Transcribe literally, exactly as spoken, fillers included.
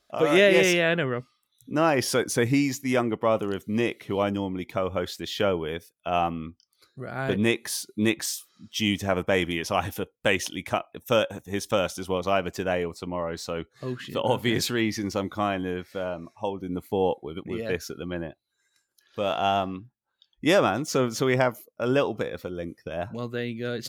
But right, yeah, yes. yeah, yeah, I know Rob. Nice. So, so he's the younger brother of Nick, who I normally co-host this show with. Um, right. But Nick's Nick's due to have a baby. It's either basically cut for his first as well as either today or tomorrow. So oh, shit, for okay. obvious reasons, I'm kind of um, holding the fort with with yeah. this at the minute. But um, yeah, man. So so we have a little bit of a link there. Well, there you go. It's